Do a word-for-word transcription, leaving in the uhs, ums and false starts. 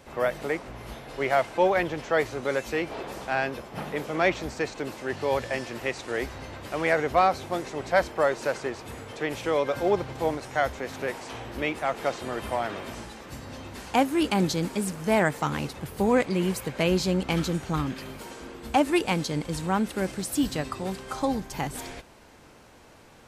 correctly. We have full engine traceability and information systems to record engine history. And we have advanced functional test processes to ensure that all the performance characteristics meet our customer requirements. Every engine is verified before it leaves the Beijing engine plant. Every engine is run through a procedure called cold test,